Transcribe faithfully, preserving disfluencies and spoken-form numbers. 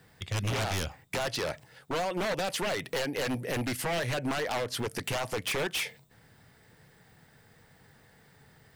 You had no yeah, idea. Gotcha. Well, no, that's right. And, and, and before I had my outs with the Catholic Church,